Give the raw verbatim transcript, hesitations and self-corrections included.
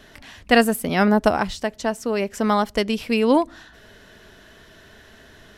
Teraz zase nemám na to až tak času, jak som mala vtedy chvíľu.